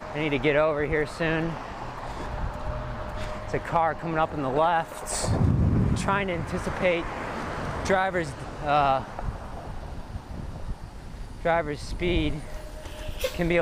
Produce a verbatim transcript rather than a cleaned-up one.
I need to get over here soon. It's a car coming up on the left. I'm trying to anticipate driver's uh, driver's speed. Can be